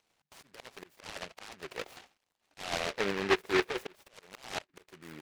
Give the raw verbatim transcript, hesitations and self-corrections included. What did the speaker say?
benefit is to have an advocate uh, in an industry, especially starting out, that could be